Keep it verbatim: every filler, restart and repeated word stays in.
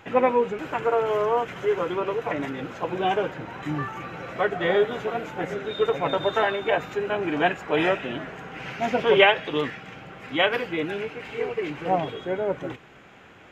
କଥା କହୁଛନ୍ତି ତାଙ୍କର କିଏ ଗରିବ ଲୋକ ପାଇନାହାନ୍ତି ସବୁ ଗାଁରେ ଅଛନ୍ତି ବଟ୍ ଯେହେତୁ ସେମାନେ ସ୍ପେସିଫିକ୍ ଗୋଟେ ଫଟୋ ଫଟୋ ଆଣିକି ଆସିଛନ୍ତି ତାଙ୍କୁ ଗ୍ରିଭାନ୍ସ କହିବା ପାଇଁ ୟା ଦେହରେ ଜେନ୍ୟୁଇନିଟି କିଏ ଗୋଟେ